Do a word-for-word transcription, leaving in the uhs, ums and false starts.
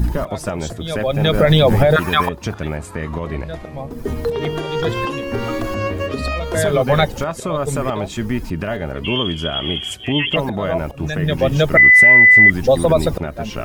osamnaestog septembra dvije tisuće četrnaeste. godine. devet časova sa vama će biti Dragan Radulović za Mix pultom, Bojana Tufegđić, producent, muzički urednik Nataša